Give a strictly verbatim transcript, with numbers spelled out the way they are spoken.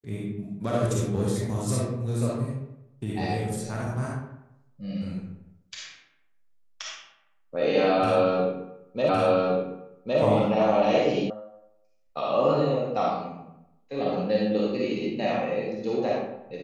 thì bắt đầu chuyển đổi sẽ mở rộng mưa rộng ấy, thì ở đây nó sẽ khá là mát. Ừ. Ừ. Vậy Đó. ờ, nếu nếu mà mình Thì ra ngoài đấy thì ở tầm, tức là mình nên lựa cái địa điểm nào để lưu trú ta, để